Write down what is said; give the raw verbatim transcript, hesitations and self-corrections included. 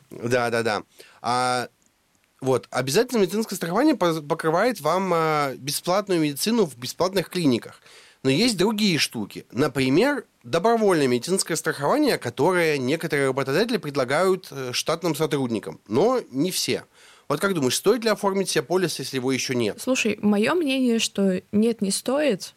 Да, да, да. А, вот, обязательное медицинское страхование покрывает вам а, бесплатную медицину в бесплатных клиниках. Но есть другие штуки. Например, добровольное медицинское страхование, которое некоторые работодатели предлагают штатным сотрудникам, но не все. Вот как думаешь, стоит ли оформить себе полис, если его еще нет? Слушай, мое мнение, что нет, не стоит.